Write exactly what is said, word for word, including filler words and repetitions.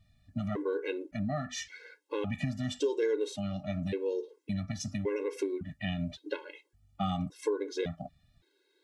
November and, and March uh, because they're still there in the soil and they will, you know, basically run out of food and die, um, for an example.